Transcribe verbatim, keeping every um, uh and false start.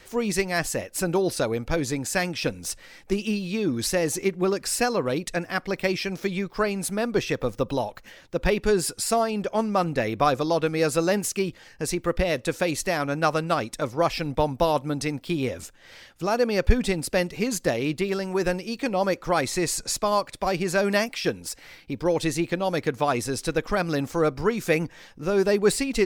freezing assets and also imposing sanctions. The E U says it will accelerate an application for Ukraine's membership of the bloc. The papers signed on Monday by Volodymyr Zelensky as he prepared to face down another night of Russian bombardment in Kiev. Vladimir Putin spent his day dealing with an economic crisis sparked by his own actions. He brought his economic advisers to the Kremlin for a briefing, though they were seated